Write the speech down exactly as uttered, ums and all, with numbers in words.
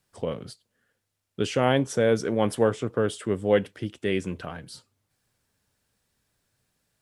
closed. The shrine says it wants worshippers to avoid peak days and times.